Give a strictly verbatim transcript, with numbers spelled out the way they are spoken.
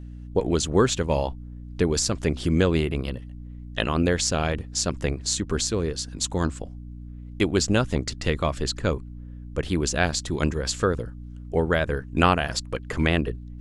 What was worst of all, there was something humiliating in it, and on their side, something supercilious and scornful. It was nothing to take off his coat, but he was asked to undress further, or rather, not asked but commanded,